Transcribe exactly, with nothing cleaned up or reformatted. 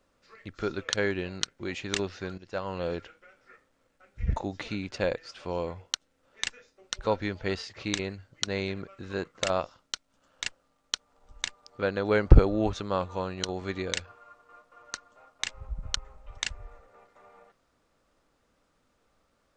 you put the code in, which is also in the download, called key text file. Copy and paste the key in, name that that. Then it won't put a watermark on your video.